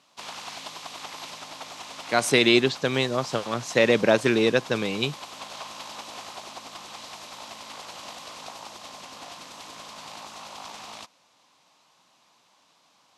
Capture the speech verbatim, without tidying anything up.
Carcereiros também, nossa, uma série brasileira também.